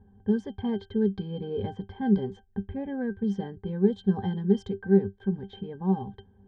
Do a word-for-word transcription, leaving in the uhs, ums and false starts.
Those attached to a deity as attendants appear to represent the original animistic group from which he evolved.